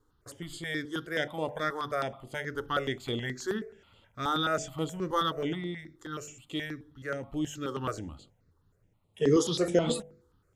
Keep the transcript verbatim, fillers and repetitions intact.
Θα σπίσει δύο-τρία ακόμα πράγματα που θα έχετε πάλι εξελίξει. Αλλά σε ευχαριστούμε πάρα πολύ και, και για που ήσουν εδώ μαζί μας. Και εγώ σας ευχαριστώ.